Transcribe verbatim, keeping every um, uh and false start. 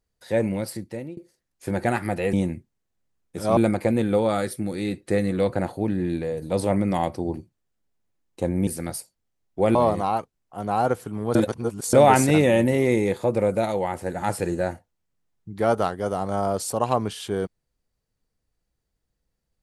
تخيل ممثل تاني في مكان احمد عز. مين؟ اسمه اه. لما كان اللي هو اسمه ايه التاني اللي هو كان اخوه اللي اصغر منه على طول، كان ميز مثلا، ولا اه انا ايه؟ عارف انا عارف الممثل بتاعت نازل اللي هو السما بس عينيه يعني. عينيه خضرة ده او عسل عسلي ده. جدع جدع، انا الصراحه مش